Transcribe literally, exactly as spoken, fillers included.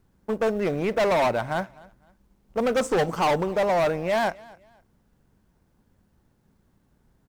มึงเป็นอย่างนี้ตลอดอะฮะแล้วมันก็สวมเข่ามึงตลอดอย่างเงี้ย